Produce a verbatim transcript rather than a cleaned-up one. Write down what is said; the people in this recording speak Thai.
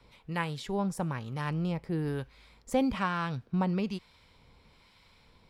ในช่วงสมัยนั้นเนี่ยคือเส้นทางมันไม่ดี